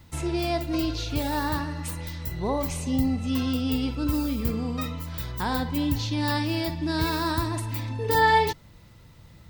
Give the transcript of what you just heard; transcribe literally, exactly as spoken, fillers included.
Цветный час в осень дивную обвенчает нас.